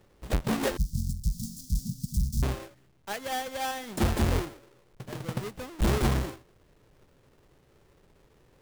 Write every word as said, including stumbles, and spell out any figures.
Ay, ay, ay. El gordito.